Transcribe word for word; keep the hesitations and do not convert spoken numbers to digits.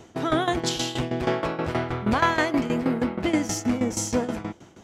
punch, minding the business of